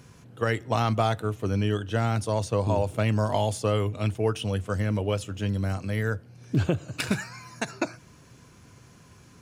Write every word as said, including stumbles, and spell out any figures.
Great linebacker for the New York Giants, also Hall of Famer, also, unfortunately for him, a West Virginia Mountaineer.